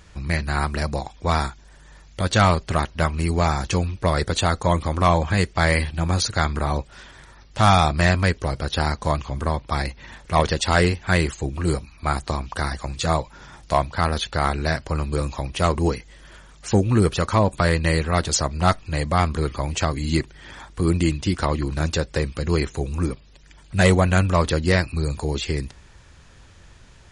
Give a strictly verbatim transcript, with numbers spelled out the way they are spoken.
แม่น้ำแล้วบอกว่าพระเจ้าตรัสดังนี้ว่าจงปล่อยประชากรของเราให้ไปนมัสการเราถ้าแม้ไม่ปล่อยประชากรของเราไปเราจะใช้ให้ฝูงเหลื่อมมาตอมกายของเจ้าตอมข้าราชการและพลเมืองของเจ้าด้วยฝูงเหลื่อมจะเข้าไปในราชสำนักในบ้านเรือนของชาวอียิปต์พื้นดินที่เขาอยู่นั้นจะเต็มไปด้วยฝูงเหลื่อมในวันนั้นเราจะแยกเมืองโกเชน